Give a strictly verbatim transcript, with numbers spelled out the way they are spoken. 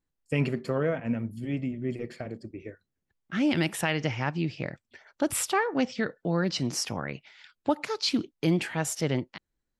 Thank you, Victoria. And I'm really, really excited to be here. I am excited to have you here. Let's start with your origin story. What got you interested in